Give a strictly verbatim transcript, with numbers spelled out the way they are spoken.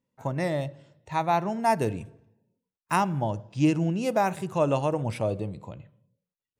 کنه تورم نداریم، اما گرونی برخی کالاها رو مشاهده میکنیم.